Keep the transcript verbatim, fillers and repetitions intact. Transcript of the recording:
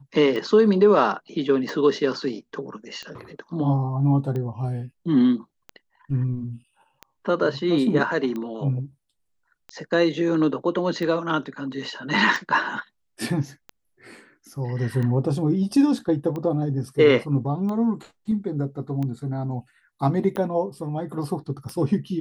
えーそういう意味では非常に過ごしやすいところでしたけれどあも、あ、あの辺りは、はい。うん、うん。ただし、私も、やはりもう、うん。世界中のどことも違うなという感じでしたね、なんか。そうですよね。私も一度しか行ったことはないですけど、そええのバンガロール近辺だったと思うんですよね。あの、アメリカのそのマイクロソフトとかそういう企